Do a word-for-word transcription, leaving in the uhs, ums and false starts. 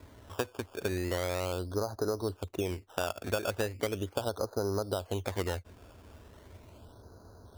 خطة جراحة الوجه والفكين، فده الأساس، ده اللي بيفتح لك أصلا المادة عشان تاخدها.